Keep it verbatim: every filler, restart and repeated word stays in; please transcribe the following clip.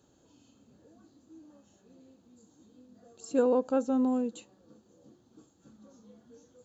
село казанович